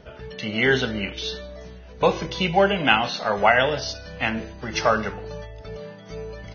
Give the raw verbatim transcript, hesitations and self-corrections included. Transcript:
to years of use. Both the keyboard and mouse are wireless and rechargeable.